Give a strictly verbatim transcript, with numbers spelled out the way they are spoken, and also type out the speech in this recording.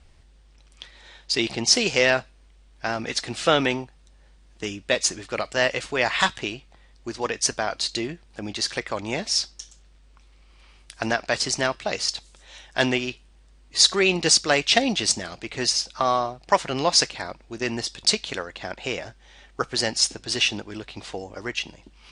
So you can see here um, it's confirming the bets that we've got up there. If we are happy with what it's about to do, then we just click on yes, and that bet is now placed. And the screen display changes now because our profit and loss account within this particular account here represents the position that we're looking for originally.